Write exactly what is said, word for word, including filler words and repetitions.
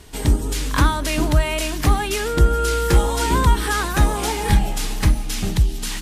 I'll be waiting for you.